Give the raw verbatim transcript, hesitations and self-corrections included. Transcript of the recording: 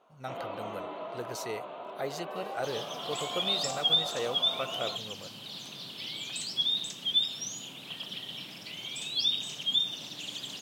नांथाबदोंमोन, लोगोसे आइजोफोर आरो गथ'फोरनि जेंनाफोरनि सायाव बाथ्रा बुङोमोन।